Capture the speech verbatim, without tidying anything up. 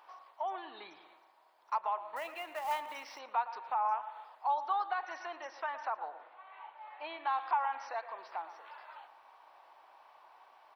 only about bringing the N D C back to power, although that is indispensable in our current circumstances.